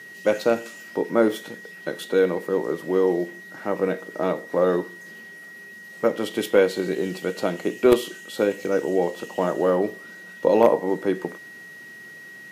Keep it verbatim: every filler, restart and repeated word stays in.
better, but most external filters will have an outflow that just disperses it into the tank. It does circulate the water quite well, but a lot of other people